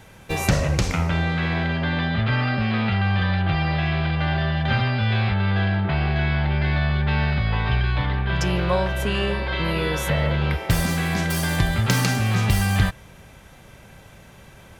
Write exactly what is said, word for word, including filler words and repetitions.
D-Multi Music.